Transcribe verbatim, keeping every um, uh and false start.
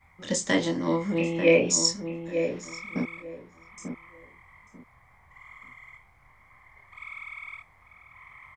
prestar de novo e é isso, e é isso.